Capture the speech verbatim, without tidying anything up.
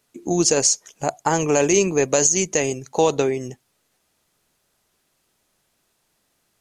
uzas la anglalingve bazitajn kodojn.